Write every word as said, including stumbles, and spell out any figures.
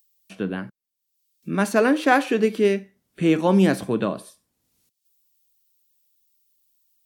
دادن. مثلا شرح شده که پیغامی از خداست.